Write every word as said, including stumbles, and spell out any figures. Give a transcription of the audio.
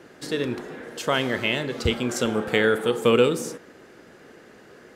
Interested in trying your hand at taking some repair photos?